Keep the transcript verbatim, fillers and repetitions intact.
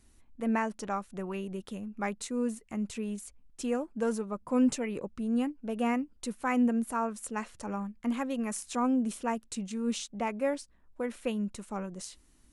They melted off the way they came. By twos and threes, till those of a contrary opinion began to find themselves left alone, and having a strong dislike to Jewish daggers, were fain to follow the